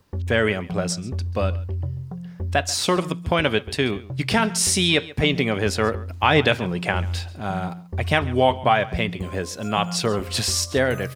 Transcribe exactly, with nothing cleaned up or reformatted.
very unpleasant, but that's sort of the point of it too. You can't see a painting of his, or I definitely can't. Uh, I can't walk by a painting of his and not sort of just stare at it